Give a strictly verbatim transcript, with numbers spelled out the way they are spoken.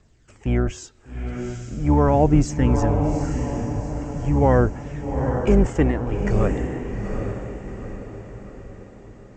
fierce. You are all these things, and you are infinitely good.